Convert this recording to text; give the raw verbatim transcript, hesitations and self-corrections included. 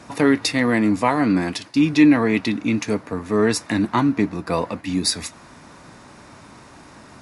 authoritarian environment degenerated into a perverse and unbiblical abuse of